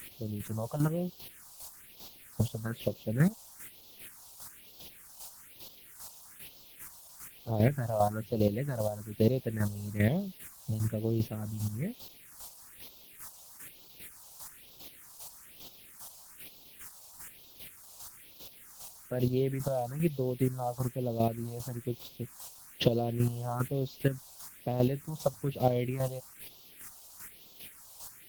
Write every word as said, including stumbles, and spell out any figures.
तो नीचे नौकर लगे, सबसे बड़ा सबसे में आए घर वालों से ले ले, घर वाले तो तेरे इतने अमीर है, इनका कोई हिसाब ही नहीं है। पर ये भी तो है ना कि दो तीन लाख रुपए लगा दिए फिर कुछ चला नहीं। हाँ तो उससे पहले तो सब कुछ आइडिया ले,